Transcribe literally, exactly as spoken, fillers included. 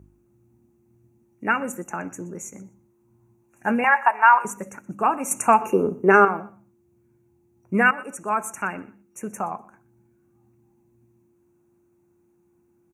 Now is the time to listen. America, now is the time. God is talking now. Now it's God's time to talk.